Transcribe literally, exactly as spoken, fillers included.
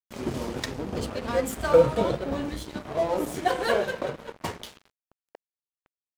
Ich bin ein Star, hol mich hier raus.